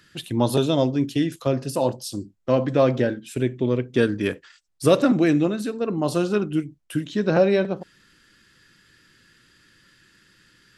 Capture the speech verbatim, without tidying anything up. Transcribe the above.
ki masajdan aldığın keyif kalitesi artsın. Daha bir daha gel, sürekli olarak gel diye. Zaten bu Endonezyalıların masajları Türkiye'de her yerde